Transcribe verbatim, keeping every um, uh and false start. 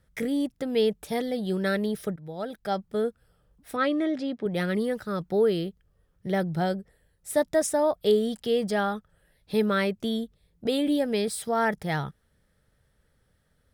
क्रीत में थियल यूनानी फुटबाल कप फाइनल जी पुॼाणीअ खां पोइ लॻभॻ सत सौ एईके जा हिमायती ॿेड़ीअ में सुवार थिया।